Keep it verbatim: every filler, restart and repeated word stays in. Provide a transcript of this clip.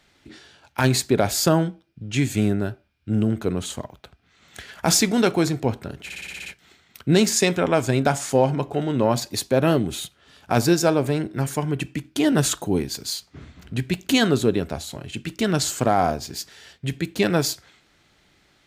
A inspiração divina nunca nos falta. A segunda coisa importante, nem sempre ela vem da forma como nós esperamos. Às vezes ela vem na forma de pequenas coisas, de pequenas orientações, de pequenas frases, de pequenas